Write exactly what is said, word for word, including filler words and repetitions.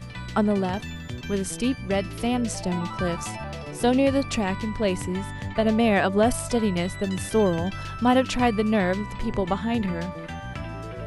On the left were the steep red sandstone cliffs, so near the track in places that a mare of less steadiness than the sorrel might have tried the nerve of the people behind her.